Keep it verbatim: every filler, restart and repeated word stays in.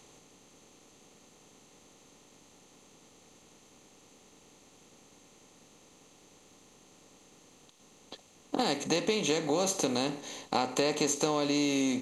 É, que depende, é gosto, né? Até a questão ali